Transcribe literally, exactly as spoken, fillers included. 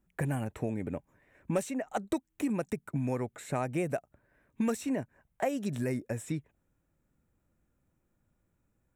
ꯀꯅꯥꯅ ꯊꯣꯡꯉꯤꯕꯅꯣ? ꯃꯁꯤꯅ ꯑꯗꯨꯛꯀꯤ ꯃꯇꯤꯛ ꯃꯣꯔꯣꯛ ꯁꯥꯒꯦꯗ! ꯃꯁꯤꯅ ꯑꯩꯒꯤ ꯂꯩ ꯑꯁꯤ